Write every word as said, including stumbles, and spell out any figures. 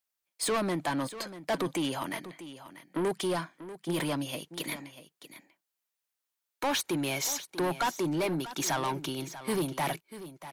Suomentanut Tatu Tiihonen. Lukija Mirjami Heikkinen. Postimies tuo Katin lemmikkisalonkiin hyvin tärkeä.